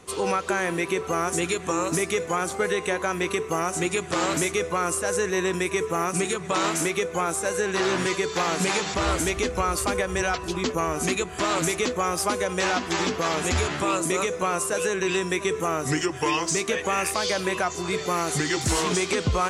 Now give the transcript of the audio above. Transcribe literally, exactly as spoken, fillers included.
Oh my kind, make it bounce, make it bounce, make it bounce, spread the cake, make it bounce, make it bounce, make it bounce, that's a little, make it bounce, make it bounce, make it bounce, that's a little, make it bounce, make it bounce, make it bounce, fanga me la pour lui bounce, make it bounce, make it bounce, fanga me la pour lui bounce, make it bounce, make it bounce, that's a little, make it bounce, make it bounce, make it bounce, fanga me la pour lui bounce, make it bounce, make it bounce.